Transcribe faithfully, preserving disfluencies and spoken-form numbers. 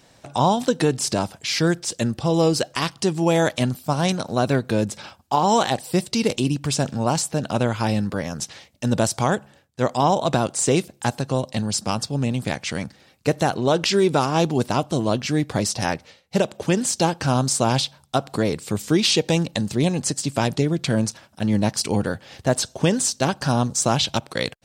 All the good stuff, shirts and polos, activewear, and fine leather goods, all at fifty to eighty percent less than other high-end brands. And the best part? They're all about safe, ethical, and responsible manufacturing. Get that luxury vibe without the luxury price tag. Hit up quince.com slash upgrade for free shipping and three sixty-five day returns on your next order. That's quince.com slash upgrade.